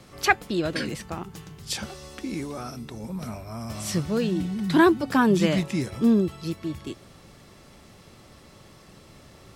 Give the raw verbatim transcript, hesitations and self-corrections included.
チャッピーはどうですか？チャッピーはどうなのな。すごいトランプ関税 ジーピーティー やろ、うん、ジーピーティー